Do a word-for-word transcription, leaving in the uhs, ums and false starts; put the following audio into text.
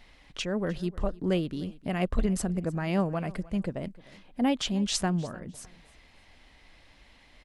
where he put lady, and I put in something of my own when I could think of it, and I changed some words.